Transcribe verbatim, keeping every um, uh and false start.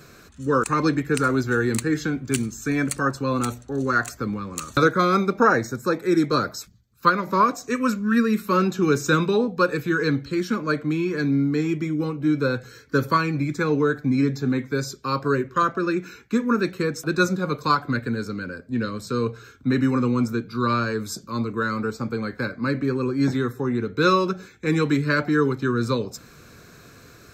work. Probably because I was very impatient, didn't sand parts well enough or wax them well enough. Another con, the price. It's like eighty bucks. Final thoughts? It was really fun to assemble, but if you're impatient like me and maybe won't do the, the fine detail work needed to make this operate properly, get one of the kits that doesn't have a clock mechanism in it, you know, so maybe one of the ones that drives on the ground or something like that. Might be a little easier for you to build, and you'll be happier with your results.